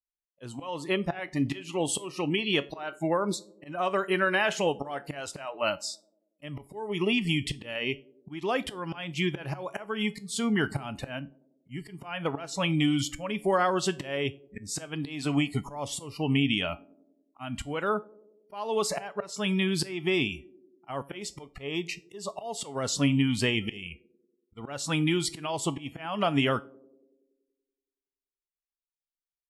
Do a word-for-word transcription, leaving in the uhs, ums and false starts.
as well as impact in digital social media platforms and other international broadcast outlets. And before we leave you today, we'd like to remind you that however you consume your content, you can find the wrestling news twenty-four hours a day and seven days a week across social media. On Twitter, follow us at Wrestling News A V. Our Facebook page is also Wrestling News A V. The Wrestling News can also be found on the Ar-